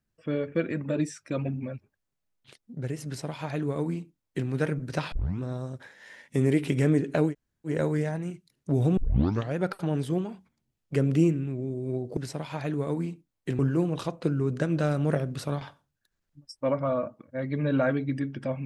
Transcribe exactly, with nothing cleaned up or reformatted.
في فرقة باريس كمجمل؟ باريس بصراحة حلوة قوي. المدرب بتاعهم آه، انريكي جامد قوي قوي قوي يعني. وهم لعيبة كمنظومة جامدين، وبصراحة حلوة قوي. كلهم الخط اللي قدام ده مرعب بصراحة. الصراحة عجبني اللعيب الجديد بتاعهم